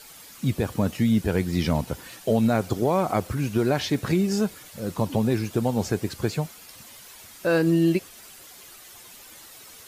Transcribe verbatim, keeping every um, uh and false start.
hyper pointue, hyper exigeante. On a droit à plus de lâcher prise euh, quand on est justement dans cette expression ? euh, les...